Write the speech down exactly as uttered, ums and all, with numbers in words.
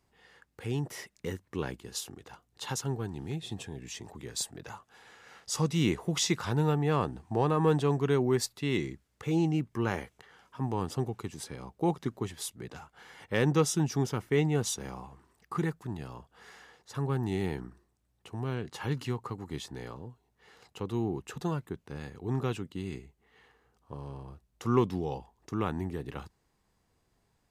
Paint it Black이었습니다. 차상관님이 신청해 주신 곡이었습니다. 서디, 혹시 가능하면 머나먼 정글의 오에스티 Paint it Black 한번 선곡해 주세요. 꼭 듣고 싶습니다. 앤더슨 중사 팬이었어요. 그랬군요. 상관님, 정말 잘 기억하고 계시네요. 저도 초등학교 때 온 가족이 어, 둘러 누워, 둘러 앉는 게 아니라